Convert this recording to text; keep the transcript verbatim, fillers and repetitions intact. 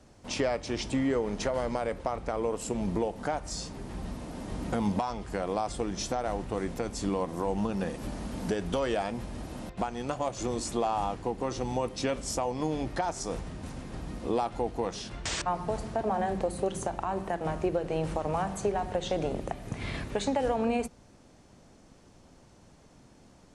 Ceea ce știu eu, în cea mai mare parte a lor sunt blocați în bancă la solicitarea autorităților române de doi ani. Banii n-au ajuns la Cocoș în mod cert sau nu în casă la Cocoș. A fost permanent o sursă alternativă de informații la președinte. Președintele României